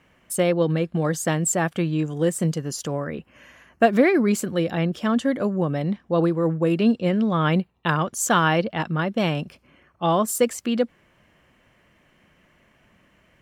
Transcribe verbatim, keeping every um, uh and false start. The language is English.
say will make more sense after you've listened to the story. But very recently, I encountered a woman while we were waiting in line outside at my bank, all six feet apart.